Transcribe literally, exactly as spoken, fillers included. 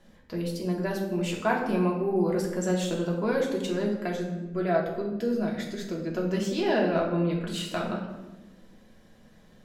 То есть иногда с помощью карт я могу рассказать что-то такое, что человек скажет: бля, откуда ты знаешь? Ты что, где-то в досье обо мне прочитала?